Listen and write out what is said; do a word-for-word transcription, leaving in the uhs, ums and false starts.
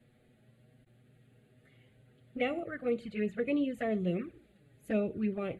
Now what we're going to do is we're going to use our loom. So we want